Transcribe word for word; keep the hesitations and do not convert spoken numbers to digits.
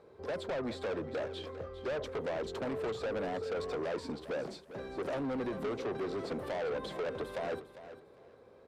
That's why we started Dutch. Dutch provides twenty-four seven access to licensed vets with unlimited virtual visits and follow-ups for up to five